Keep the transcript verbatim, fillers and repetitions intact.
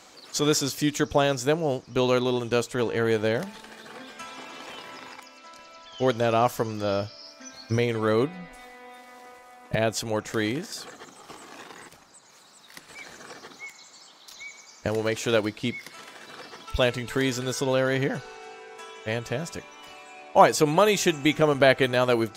So this is future plans. Then we'll build our little industrial area there. Cordon that off from the main road. Add some more trees. And we'll make sure that we keep planting trees in this little area here. Fantastic. All right, so money should be coming back in now that we've